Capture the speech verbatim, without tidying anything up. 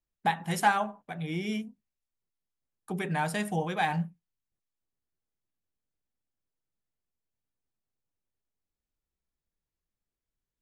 Bạn thấy sao? Bạn nghĩ công việc nào sẽ phù hợp với bạn?